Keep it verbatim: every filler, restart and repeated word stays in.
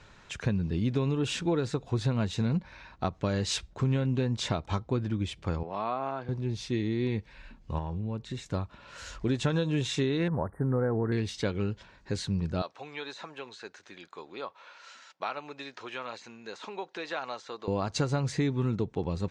축했는데 이 돈으로 시골에서 고생하시는 아빠의 십구 년 된 차 바꿔드리고 싶어요. 와, 현준 씨 너무 멋지시다. 우리 전현준 씨 멋진 노래 월요일 시작을 했습니다. 복요리 삼 종 세트 드릴 거고요. 많은 분들이 도전하셨는데 선곡되지 않았어도 아차상 세 분을 더 뽑아서